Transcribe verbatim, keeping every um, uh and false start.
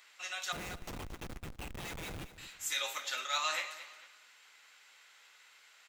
देना चाहते हैं, सेल ऑफर चल रहा है।